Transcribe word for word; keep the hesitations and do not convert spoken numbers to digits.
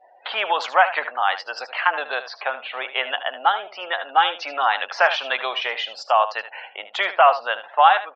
Key was recognized as a candidate country in nineteen ninety-nine. Accession negotiations started in two thousand five,